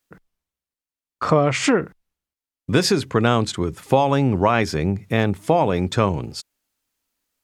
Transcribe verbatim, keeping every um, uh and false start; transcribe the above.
可是 This is pronounced with falling, rising, and falling tones.